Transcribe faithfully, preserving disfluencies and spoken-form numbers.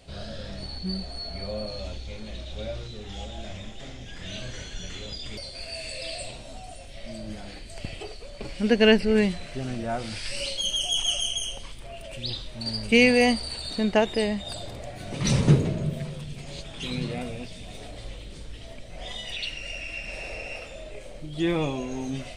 Yo aquí en el pueblo, yo la gente ¿no te querés subir? Tiene llave. Sí, ve, sentate. Tiene llave. Yo.